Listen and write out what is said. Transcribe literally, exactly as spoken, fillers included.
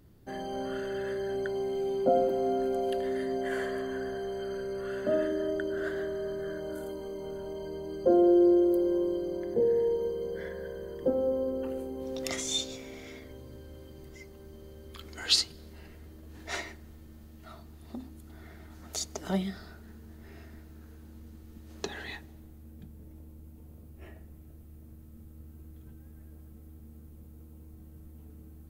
Rien. De rien.